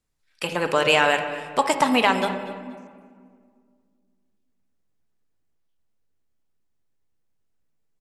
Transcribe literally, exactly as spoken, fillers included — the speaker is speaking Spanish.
¿Qué es lo que podría haber? ¿Vos qué estás mirando?